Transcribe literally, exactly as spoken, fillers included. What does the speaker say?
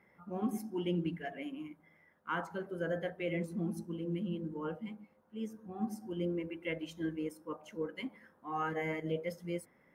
Home schooling भी कर रहे हैं। आजकल तो ज़्यादातर पेरेंट्स होम स्कूलिंग में ही इन्वॉल्व हैं। प्लीज़ होम स्कूलिंग में भी ट्रेडिशनल वेज को अब छोड़ दें और लेटेस्ट वेज